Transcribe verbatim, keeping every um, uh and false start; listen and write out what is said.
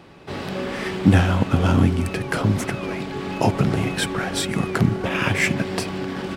now allowing you to comfortably, openly express your compassionate